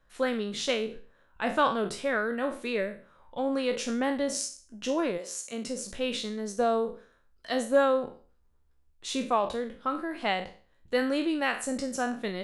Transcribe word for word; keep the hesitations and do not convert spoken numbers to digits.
flaming shape. I felt no terror, no fear, only a tremendous, joyous anticipation, as though, as though, she faltered, hung her head, then leaving that sentence unfinished,